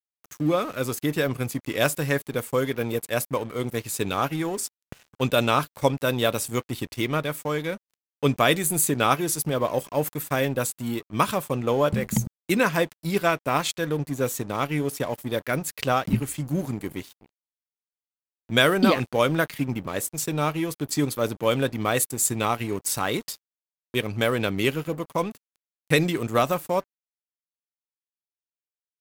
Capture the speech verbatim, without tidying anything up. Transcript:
Tour. Also es geht ja im Prinzip die erste Hälfte der Folge dann jetzt erstmal um irgendwelche Szenarios und danach kommt dann ja das wirkliche Thema der Folge. Und bei diesen Szenarios ist mir aber auch aufgefallen, dass die Macher von Lower Decks innerhalb ihrer Darstellung dieser Szenarios ja auch wieder ganz klar ihre Figuren gewichten. Mariner ja. und Bäumler kriegen die meisten Szenarios, beziehungsweise Bäumler die meiste Szenariozeit, während Mariner mehrere bekommt. Tandy und Rutherford